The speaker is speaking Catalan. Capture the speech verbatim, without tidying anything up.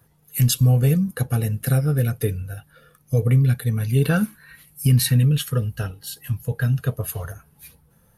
Ens movem cap a l'entrada de la tenda, obrim la cremallera i encenem els frontals, enfocant cap a fora.